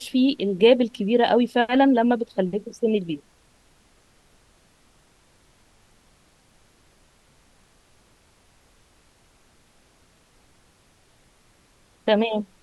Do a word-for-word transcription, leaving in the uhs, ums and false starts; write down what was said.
فيه الجاب الكبيره قوي فعلا لما بتخلفوا في سن كبير. تمام.